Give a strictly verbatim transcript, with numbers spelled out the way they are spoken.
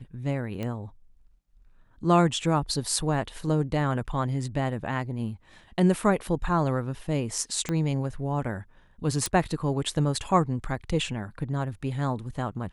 very ill. Large drops of sweat flowed down upon his bed of agony, and the frightful pallor of a face streaming with water was a spectacle which the most hardened practitioner could not have beheld without much